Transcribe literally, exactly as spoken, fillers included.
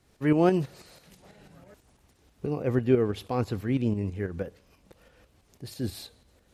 Everyone, we don't ever do a responsive reading in here, but this is